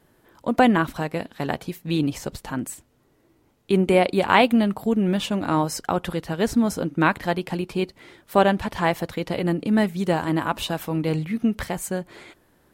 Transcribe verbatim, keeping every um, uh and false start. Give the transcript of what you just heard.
und bei Nachfrage relativ wenig Substanz. In der ihr eigenen kruden Mischung aus Autoritarismus und Marktradikalität fordern ParteivertreterInnen immer wieder eine Abschaffung der Lügenpresse,